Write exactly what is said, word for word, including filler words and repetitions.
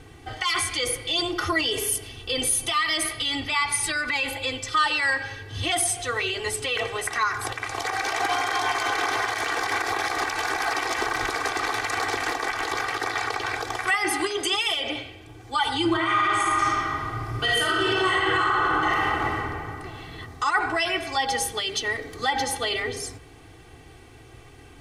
Fastest increase in status in that survey's entire history in the state of Wisconsin. Friends, we did what you asked, but some people had a problem with that. Our brave legislature, legislators